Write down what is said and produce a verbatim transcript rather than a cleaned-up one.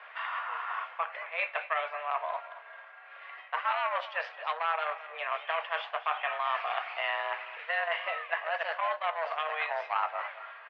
I fucking hate the frozen level. The hot level's just a lot of, you know, don't touch the fucking lava. Yeah. The, the, the cold level's always cold lava.